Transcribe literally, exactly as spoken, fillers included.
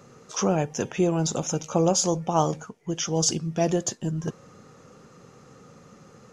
Describe the appearance of that colossal bulk which was embedded in the